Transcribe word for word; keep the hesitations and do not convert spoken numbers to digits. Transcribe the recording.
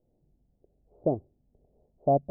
sa.